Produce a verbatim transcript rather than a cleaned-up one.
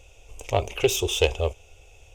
like the crystal setup.